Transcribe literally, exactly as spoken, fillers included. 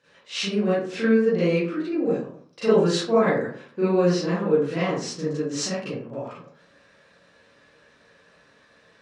She went through the day pretty well, till the squire, who was now advanced into the second bottle,